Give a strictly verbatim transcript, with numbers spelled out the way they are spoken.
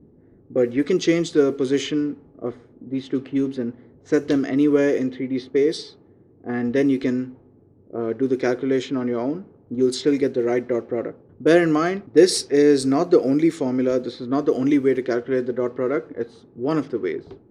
but you can change the position of these two cubes and set them anywhere in three D space, and then you can uh, do the calculation on your own. You'll still get the right dot product. Bear in mind, this is not the only formula, this is not the only way to calculate the dot product, it's one of the ways.